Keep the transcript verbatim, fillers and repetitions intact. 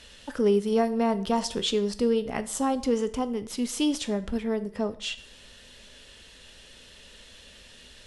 Luckily, the young man guessed what she was doing and signed to his attendants, who seized her and put her in the coach.